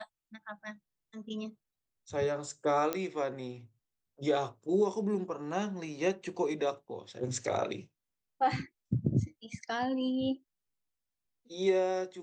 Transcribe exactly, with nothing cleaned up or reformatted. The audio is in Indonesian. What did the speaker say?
kapan nantinya? Sayang sekali, Fani. Di aku, aku belum pernah ngeliat Cuko Idako. Sayang sekali. Wah, sedih sekali. Iya,